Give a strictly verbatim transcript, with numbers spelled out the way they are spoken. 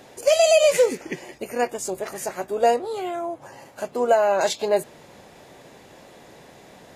לקראת הסוף, איך עושה חתולה? מיהו. חתולה אשכנז.